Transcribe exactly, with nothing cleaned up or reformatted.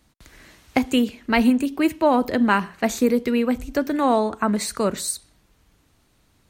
Ydy, mae hi'n digwydd bod yma, felly rydw i wedi dod yn ôl am y sgwrs.